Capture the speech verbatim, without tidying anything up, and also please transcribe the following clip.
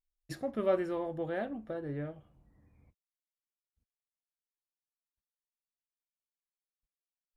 Est-ce qu'on peut voir des aurores boréales ou pas d'ailleurs?